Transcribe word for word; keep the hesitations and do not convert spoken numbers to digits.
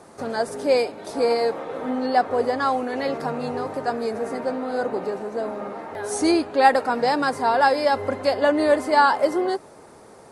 Personas que, que le apoyan a uno en el camino, que también se sienten muy orgullosos de uno. Sí, claro, cambia demasiado la vida, porque la universidad es un